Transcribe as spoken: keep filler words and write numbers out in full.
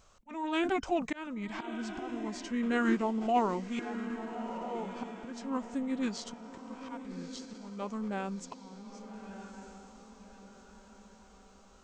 When Orlando told Ganymede how his brother was to be married on the morrow, he added, "Oh, how bitter a thing it is to look at happiness through another man's eyes."